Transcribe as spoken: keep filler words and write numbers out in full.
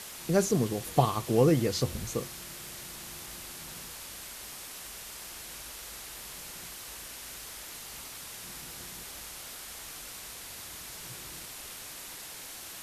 应该是这么说，法国的也是红色。